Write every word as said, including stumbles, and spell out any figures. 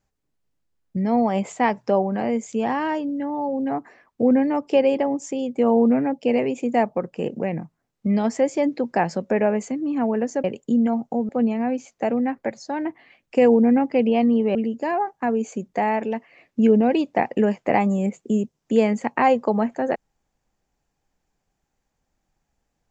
No, exacto. Uno decía, ay, no, uno, uno no quiere ir a un sitio, uno no quiere visitar, porque, bueno, no sé si en tu caso, pero a veces mis abuelos se y nos o ponían a visitar unas personas que uno no quería ni ver, obligaban a visitarla, y uno ahorita lo extraña y, es- y piensa, ay, cómo está